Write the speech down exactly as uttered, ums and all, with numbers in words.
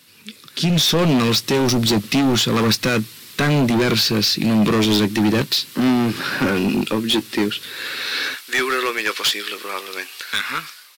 Quins són els teus objectius a l'abastar tan diverses i nombroses activitats? Mm, objectius. Viure el millor possible, probablement. Uh-huh.